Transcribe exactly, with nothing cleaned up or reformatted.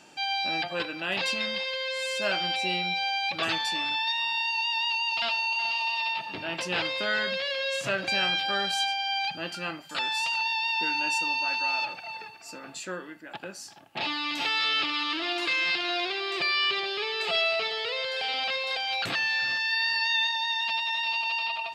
and then play the nineteen, seventeen, nineteen. nineteen on the third, seventeen on the first, nineteen on the first. Get a nice little vibrato. So in short, we've got this.